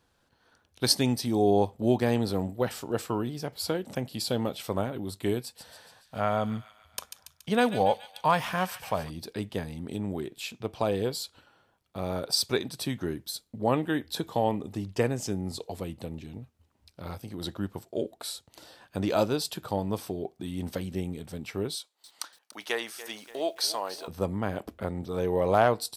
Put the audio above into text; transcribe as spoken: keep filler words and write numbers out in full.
listening to your War Games and ref- referees episode. Thank you so much for that. It was good. Um, you know what? I have played a game in which the players uh, split into two groups. One group took on the denizens of a dungeon. Uh, I think it was a group of orcs. And the others took on the fort, the invading adventurers. We gave the orc side the map, and they were allowed to